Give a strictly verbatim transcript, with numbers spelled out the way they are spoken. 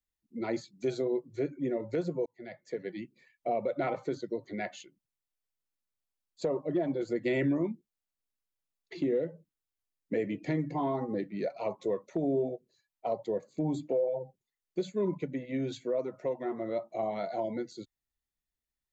nice visual, you know, visible connectivity, uh, but not a physical connection. So again, there's the game room here, maybe ping pong, maybe an outdoor pool, outdoor foosball. This room could be used for other program uh, elements.